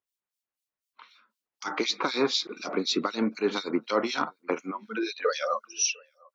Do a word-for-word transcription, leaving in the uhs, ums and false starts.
Aquesta és la principal empresa de Vitòria per nombre de treballadors.